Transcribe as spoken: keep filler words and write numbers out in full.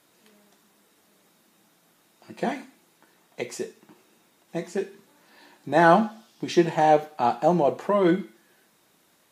Okay, exit, exit. Now we should have uh, L M O D Pro